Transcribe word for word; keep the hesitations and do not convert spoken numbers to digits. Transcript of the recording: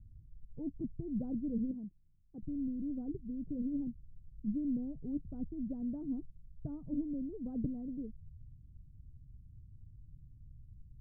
ਉਹ ਕੁੱਤੇ ਗਰਜ ਰਹੇ ਹਨ ਅਤੇ ਮੇਰੇ ਵੱਲ ਵੇਖ ਰਹੇ ਹਨ। ਜੇ ਮੈਂ ਉਸ ਪਾਸੇ ਜਾਂਦਾ ਹਾਂ ਤਾਂ ਉਹ ਮੈਨੂੰ ਵੱਢ ਲੈਣਗੇ।